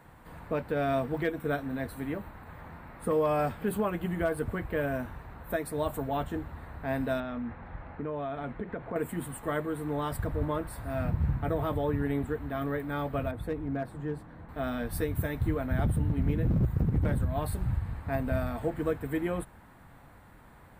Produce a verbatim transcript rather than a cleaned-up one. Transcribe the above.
but uh, we'll get into that in the next video. So uh, just want to give you guys a quick uh, thanks a lot for watching, and um, you know, uh, I've picked up quite a few subscribers in the last couple of months. Uh, I don't have all your names written down right now, but I've sent you messages uh, saying thank you, and I absolutely mean it. You guys are awesome, and I uh, hope you like the videos.